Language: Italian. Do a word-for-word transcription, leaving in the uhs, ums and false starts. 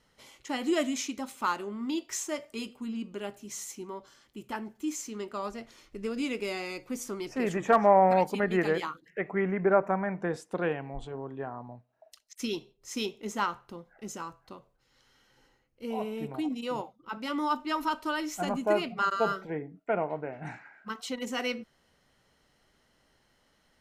Cioè lui è riuscito a fare un mix equilibratissimo di tantissime cose e devo dire che questo mi è Sì, piaciuto tra diciamo, i come film dire, italiani. equilibratamente estremo, se vogliamo. Sì, sì, esatto, esatto. E Ottimo, quindi ottimo. oh, abbiamo, abbiamo fatto la La lista di nostra tre, ma, top tre, però va bene. ma ce ne sarebbe